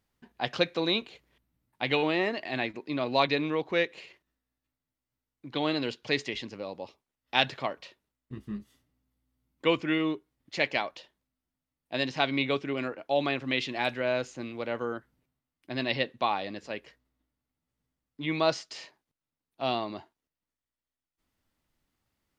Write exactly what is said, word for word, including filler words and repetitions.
I click the link. I go in and I, you know, logged in real quick. Go in and there's PlayStations available. Add to cart. Mm-hmm. Go through, check out. And then it's having me go through enter all my information, address and whatever. And then I hit buy. And it's like, you must um,